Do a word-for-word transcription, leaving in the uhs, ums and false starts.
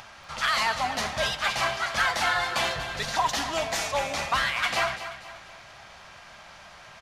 I want you, baby, because you look so fine.